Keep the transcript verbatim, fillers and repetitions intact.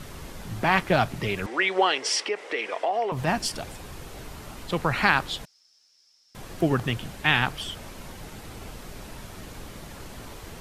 backup data, rewind, skip data, all of that stuff. So perhaps forward-thinking apps